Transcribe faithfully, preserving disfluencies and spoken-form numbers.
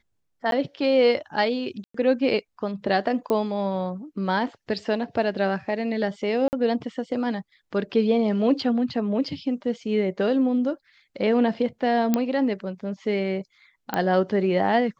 Sabes que hay, yo creo que contratan como más personas para trabajar en el aseo durante esa semana, porque viene mucha, mucha, mucha gente así de todo el mundo. Es una fiesta muy grande, pues entonces a las autoridades